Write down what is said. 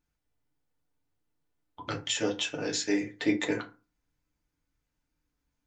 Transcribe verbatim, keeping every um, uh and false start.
अच्छा अच्छा, ऐसे ही, ठीक है।